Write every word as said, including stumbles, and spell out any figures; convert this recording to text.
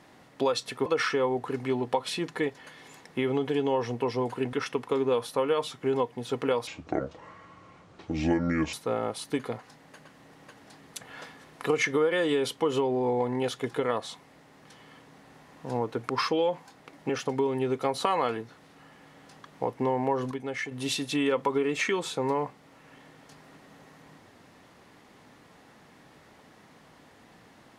пластиковый. Дальше я его укрепил эпоксидкой. И внутри ножен тоже укрепил, чтобы когда вставлялся, клинок не цеплялся. Там за место стыка. Короче говоря, я использовал его несколько раз. Вот, и ушло. Конечно, было не до конца налит. Вот, но, может быть, насчет десяти я погорячился, но...